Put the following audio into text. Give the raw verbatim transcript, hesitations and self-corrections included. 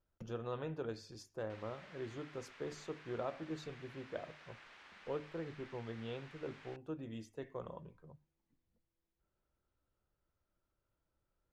L'aggiornamento del sistema risulta spesso più rapido e semplificato, oltre che più conveniente dal punto di vista economico.